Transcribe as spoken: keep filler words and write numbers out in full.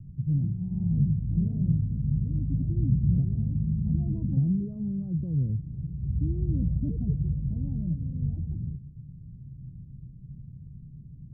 Suena. Han mirado muy mal todos. Sí.